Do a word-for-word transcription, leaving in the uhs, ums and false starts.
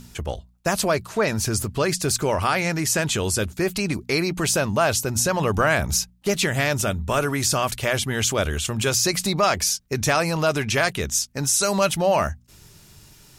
That's why Quince is the place to score high-end essentials at fifty to eighty percent less than similar brands. Get your hands on buttery soft cashmere sweaters from just sixty bucks, Italian leather jackets, and so much more.